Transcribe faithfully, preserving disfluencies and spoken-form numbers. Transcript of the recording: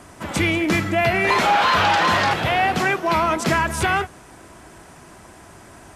Teeny day. Everyone's got some.